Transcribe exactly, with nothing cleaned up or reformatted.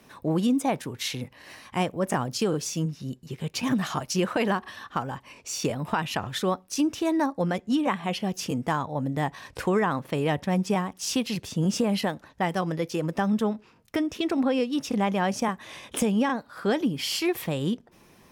吴音在主持。哎，我早就心仪一个这样的好机会了。好了，闲话少说，今天呢，我们依然还是要请到我们的土壤肥料专家戚志平先生来到我们的节目当中，跟听众朋友一起来聊一下怎样合理施肥。